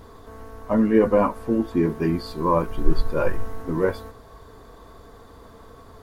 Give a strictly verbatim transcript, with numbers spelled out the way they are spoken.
Only about forty of these survive to this day, the rest